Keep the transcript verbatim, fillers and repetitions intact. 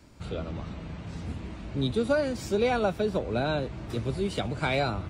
喝了吗？你就算失恋了、分手了，也不至于想不开呀、啊。